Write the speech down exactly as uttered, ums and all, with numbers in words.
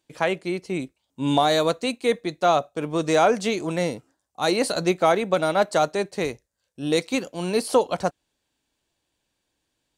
लिखाई की थी। मायावती के पिता प्रभुदयाल जी उन्हें आई ए एस अधिकारी बनाना चाहते थे, लेकिन उन्नीस सौ अठहत्तर